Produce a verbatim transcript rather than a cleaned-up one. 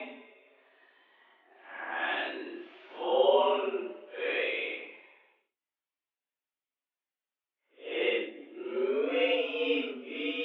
handphone